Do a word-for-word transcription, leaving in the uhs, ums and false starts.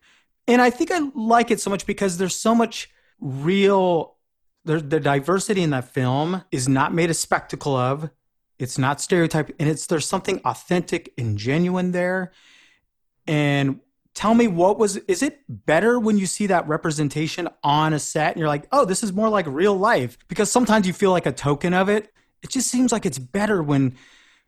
And I think I like it so much because there's so much real, the, the diversity in that film is not made a spectacle of. It's not stereotyped. And it's there's something authentic and genuine there. And tell me, what was, is it better when you see that representation on a set and you're like, oh, this is more like real life? Because sometimes you feel like a token of it. It just seems like it's better when